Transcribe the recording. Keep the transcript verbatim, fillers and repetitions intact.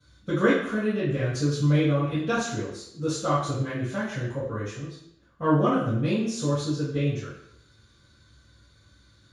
The great credit advances made on industrials, the stocks of manufacturing corporations, are one of the main sources of danger.